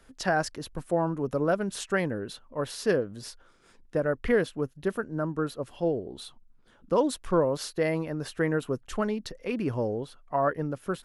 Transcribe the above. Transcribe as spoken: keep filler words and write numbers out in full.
task is performed with eleven strainers, or sieves, that are pierced with different numbers of holes. Those pearls staying in the strainers with twenty to eighty holes are in the first